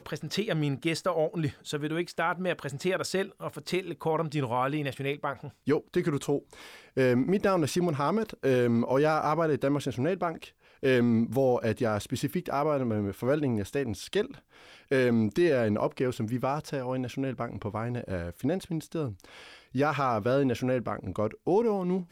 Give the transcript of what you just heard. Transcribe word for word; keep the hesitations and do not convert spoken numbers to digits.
præsentere mine gæster ordentligt, så vil du ikke starte med at præsentere dig selv og fortælle kort om din rolle i Nationalbanken? Jo, det kan du tro. Øh, mit navn er Simon Harmet, øh, og jeg arbejder i Danmarks Nationalbank, øh, hvor at jeg specifikt arbejder med forvaltningen af statens gæld. Øh, det er en opgave, som vi varetager over i Nationalbanken på vegne af Finansministeriet. Jeg har været i Nationalbanken godt otte år nu.